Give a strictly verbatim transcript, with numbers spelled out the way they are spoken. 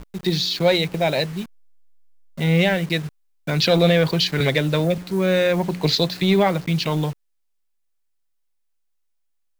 كنتش شويه كده على قدي يعني كده. فان شاء الله ناوي اخش في المجال دوت واخد كورسات فيه واعلى فيه ان شاء الله.